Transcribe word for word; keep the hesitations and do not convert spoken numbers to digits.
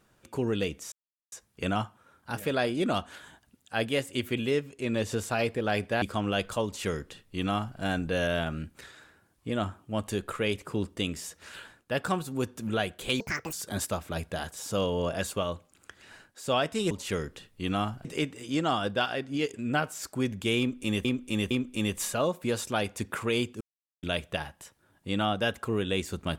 correlates, you know? I yeah. feel like, you know, I guess if you live in a society like that, you become like cultured, you know, and, um, you know, want to create cool things. That comes with like K-pops and stuff like that. So as well. So I think it's cultured, you know, it, it you know, that not Squid Game in it, in it, in itself, just like to create like that, you know, that correlates with my